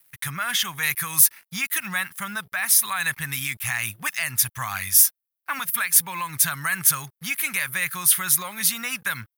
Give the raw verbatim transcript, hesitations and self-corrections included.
Commercial vehicles you can rent from the best lineup in the U K with Enterprise. And with flexible long-term rental, you can get vehicles for as long as you need them,